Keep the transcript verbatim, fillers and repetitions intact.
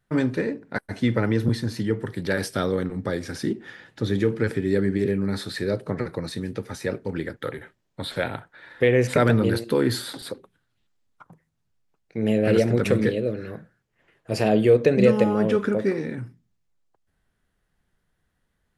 Realmente, aquí para mí es muy sencillo porque ya he estado en un país así. Entonces yo preferiría vivir en una sociedad con reconocimiento facial obligatorio. O sea, Pero es que saben dónde también estoy, so- me pero daría es que mucho también que... miedo, ¿no? O sea, yo tendría No, temor yo un creo poco. que...